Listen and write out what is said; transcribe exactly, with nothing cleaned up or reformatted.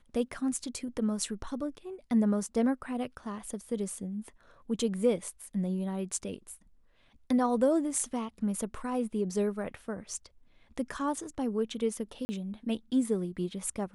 They constitute the most Republican and the most Democratic class of citizens which exists in the United States. And although this fact may surprise the observer at first, the causes by which it is occasioned may easily be discovered.